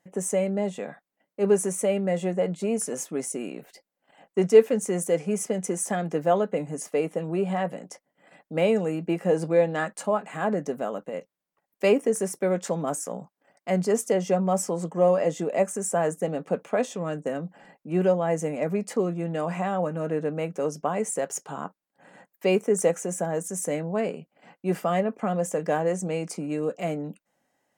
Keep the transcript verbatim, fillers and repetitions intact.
the same measure. It was the same measure that Jesus received. The difference is that he spent his time developing his faith and we haven't, mainly because we're not taught how to develop it. Faith is a spiritual muscle, and just as your muscles grow as you exercise them and put pressure on them, utilizing every tool you know how in order to make those biceps pop, faith is exercised the same way. You find a promise that God has made to you, and